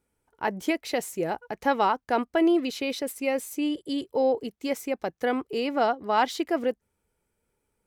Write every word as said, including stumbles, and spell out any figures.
अध्यक्षस्य अथवा कम्पनी विशेषस्य सि इ ओ इत्यस्य पत्रम् एव वार्षिकवृत्